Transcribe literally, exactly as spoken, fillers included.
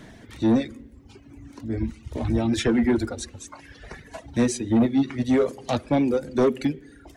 Yeni benim, yanlış haberi gördük az kalsın. Neyse yeni bir video atmam da dört gün